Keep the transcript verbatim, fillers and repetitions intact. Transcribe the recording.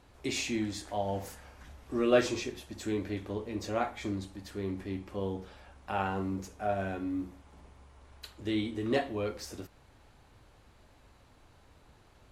issues of relationships between people, interactions between people, and um, the the networks that are